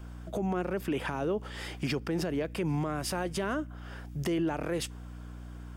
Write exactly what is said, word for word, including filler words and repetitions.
poco más reflejado, y yo pensaría que más allá de la responsabilidad